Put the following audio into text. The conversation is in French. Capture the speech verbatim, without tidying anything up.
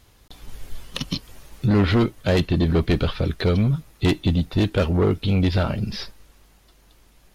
Le jeu a été développé par Falcom et édité par Working Designs.